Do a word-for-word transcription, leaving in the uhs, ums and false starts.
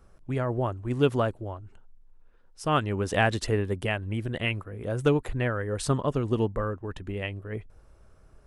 We are one. We live like one. Sonia was agitated again and even angry, as though a canary or some other little bird were to be angry.